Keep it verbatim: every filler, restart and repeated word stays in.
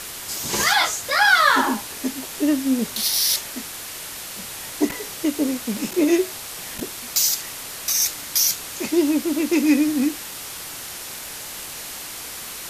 Basta!